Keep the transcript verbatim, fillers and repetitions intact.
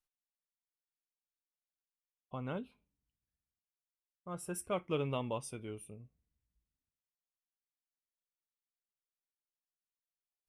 Panel? Ha, ses kartlarından bahsediyorsun.